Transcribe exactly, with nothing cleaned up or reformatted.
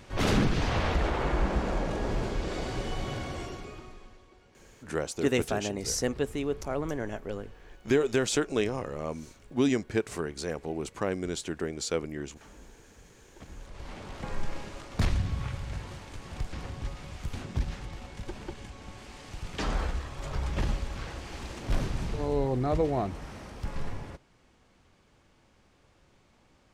address their Do they find any there. sympathy with Parliament or not really? There, there certainly are. Um, William Pitt, for example, was Prime Minister during the Seven Years' War. Oh, another one.